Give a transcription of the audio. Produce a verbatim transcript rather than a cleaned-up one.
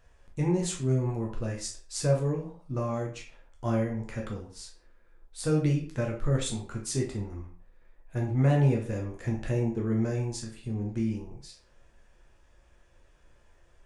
In this room were placed several large iron kettles, so deep that a person could sit in them, and many of them contained the remains of human beings.